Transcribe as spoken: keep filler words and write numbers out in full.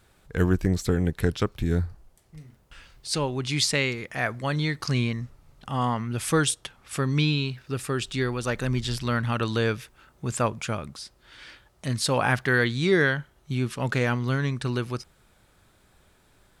everything's starting to catch up to you. So would you say at one year clean, um, the first, for me, the first year was like, let me just learn how to live without drugs. And so after a year, you've, okay, I'm learning to live with